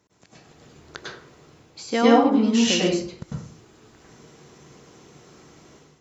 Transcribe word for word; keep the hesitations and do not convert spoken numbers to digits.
сяоми ми шесть